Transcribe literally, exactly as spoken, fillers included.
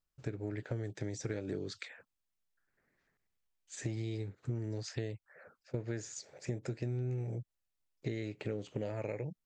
Compartir públicamente mi historial de búsqueda. Sí, no sé. O sea, pues siento que, n- que, que no busco nada raro.